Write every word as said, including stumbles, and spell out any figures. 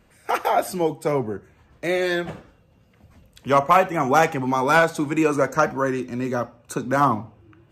Smoketober. And y'all probably think I'm lacking, but my last two videos got copyrighted and they got took down.